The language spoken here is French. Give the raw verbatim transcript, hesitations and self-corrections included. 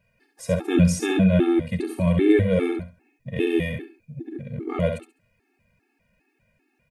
certaines scènes qui te font rire et euh, voilà.